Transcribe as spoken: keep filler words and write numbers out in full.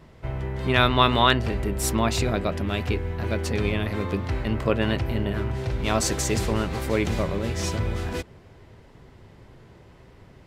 You know, in my mind, it, it's my shoe. I got to make it. I got to, you know, have a big input in it, and um, you know, I was successful in it before it even got released. So.